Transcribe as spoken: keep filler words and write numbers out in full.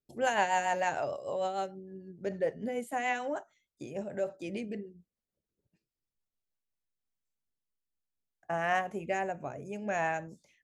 Cũng là là ở ờ, Bình Định hay sao á. Chị được chị đi Bình. À thì ra là vậy, nhưng mà